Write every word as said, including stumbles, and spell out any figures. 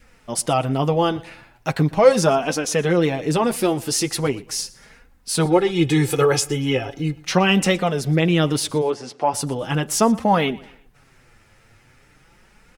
I'll start another one. A composer, as I said earlier, is on a film for six weeks. So what do you do for the rest of the year? You try and take on as many other scores as possible. And at some point,